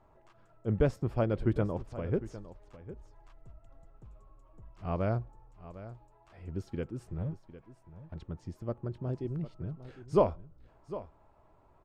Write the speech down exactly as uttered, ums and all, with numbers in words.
Im besten Fall natürlich dann auch zwei Hits. Aber, aber, hey, ihr wisst, wie das ist, ne? Manchmal ziehst du was, manchmal halt eben nicht, ne? So, so.